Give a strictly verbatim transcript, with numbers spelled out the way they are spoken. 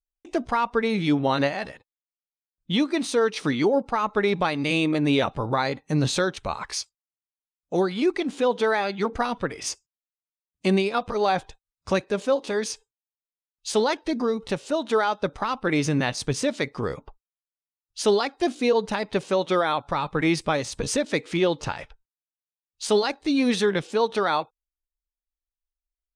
the property you want to edit. You can search for your property by name in the upper right in the search box. Or you can filter out your properties. In the upper left, click the filters. Select the group to filter out the properties in that specific group. Select the field type to filter out properties by a specific field type. Select the user to filter out